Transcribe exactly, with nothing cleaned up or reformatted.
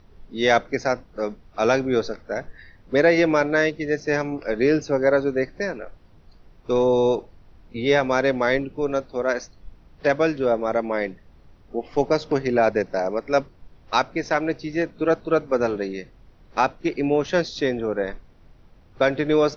ये आपके साथ अ, अलग भी हो सकता है। मेरा ये मानना है कि जैसे हम रील्स वगैरह जो देखते हैं ना, तो ये हमारे माइंड को ना थोड़ा स्टेबल, जो है हमारा माइंड, वो फोकस को हिला देता है। मतलब आपके सामने चीजें तुरंत तुरंत बदल रही है, आपके इमोशंस चेंज हो रहे हैं कंटिन्यूअस